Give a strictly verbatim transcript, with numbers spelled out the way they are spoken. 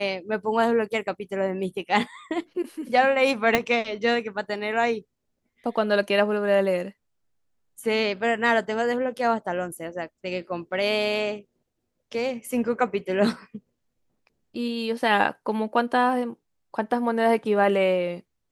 eh, me pongo a desbloquear capítulos de Mística. Ya lo leí, pero es que yo de que para tenerlo ahí. Para cuando lo quieras volver a leer. Sí, pero nada, lo tengo desbloqueado hasta el once, o sea, de que compré, ¿qué? Cinco capítulos. Y, o sea, como cuántas, cuántas monedas equivale